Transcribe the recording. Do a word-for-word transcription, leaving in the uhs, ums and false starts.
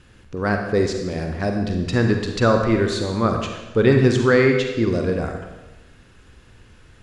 The rat-faced man hadn't intended to tell Peter so much, but in his rage he let it out.